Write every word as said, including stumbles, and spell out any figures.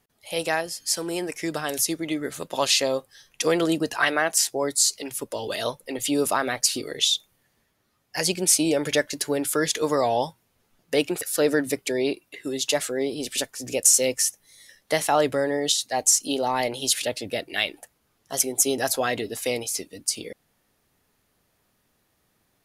Hey guys, so me and the crew behind the Super Duper Football Show joined a league with IMAX Sports and Football Whale and a few of IMAX viewers. As you can see, I'm projected to win first overall. Bacon-flavored Victory, who is Jeffrey, he's projected to get sixth. Death Valley Burners, that's Eli, and he's projected to get ninth. As you can see, that's why I do the fantasy vids here.